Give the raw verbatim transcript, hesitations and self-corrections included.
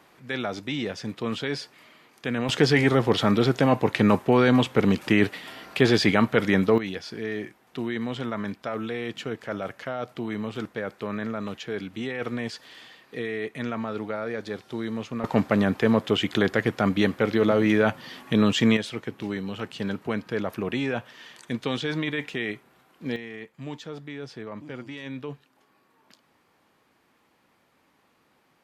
de las vías. Entonces tenemos que seguir reforzando ese tema porque no podemos permitir que se sigan perdiendo vías. Eh, tuvimos el lamentable hecho de Calarcá, tuvimos el peatón en la noche del viernes, eh, en la madrugada de ayer tuvimos un acompañante de motocicleta que también perdió la vida en un siniestro que tuvimos aquí en el puente de la Florida. Entonces mire que eh, muchas vidas se van perdiendo.